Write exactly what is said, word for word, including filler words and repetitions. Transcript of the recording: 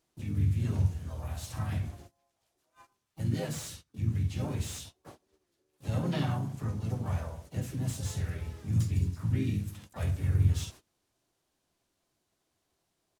be revealed in the last time. In this you rejoice, though now for a little while, if necessary, you have been grieved by various